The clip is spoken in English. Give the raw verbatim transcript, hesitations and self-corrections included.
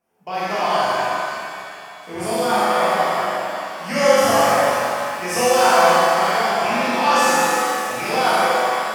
by God. It was allowed by God. Your trial is allowed by God. He didn't cause it. He allowed it.